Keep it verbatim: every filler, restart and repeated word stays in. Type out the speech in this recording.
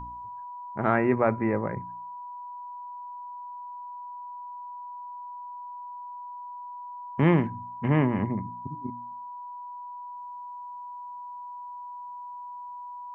हाँ ये बात भी है भाई। हम्म हम्म हम्म, हम्म।